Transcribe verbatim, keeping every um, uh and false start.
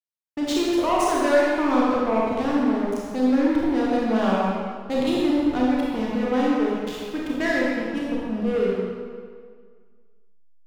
But she was also very fond of all the animals, and learned to know them well, and even to understand their language, which very few people can do.